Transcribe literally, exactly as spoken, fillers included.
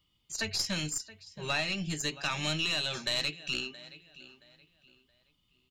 Instructions wiring is commonly allowed directly.